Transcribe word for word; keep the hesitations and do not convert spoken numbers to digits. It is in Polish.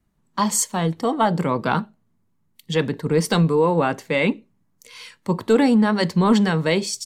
asfaltowa droga, żeby turystom było łatwiej, po której nawet można wejść